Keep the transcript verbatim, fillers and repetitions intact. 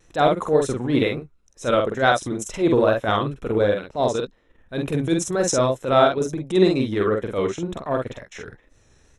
out a course of reading, set up a draftsman's table I found, put away in a closet, and convinced myself that I was beginning a year of devotion to architecture.